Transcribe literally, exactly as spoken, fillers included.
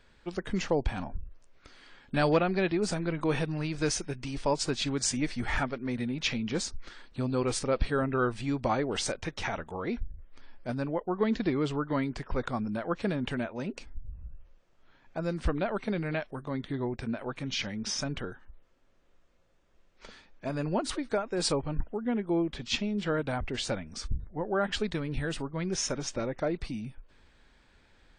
to the control panel. Now what I'm going to do is I'm going to go ahead and leave this at the defaults that you would see if you haven't made any changes. You'll notice that up here under our view by, we're set to category. And then what we're going to do is we're going to click on the network and internet link. And then from network and internet, we're going to go to network and sharing center. And then once we've got this open, we're going to go to change our adapter settings. What we're actually doing here is we're going to set a static I P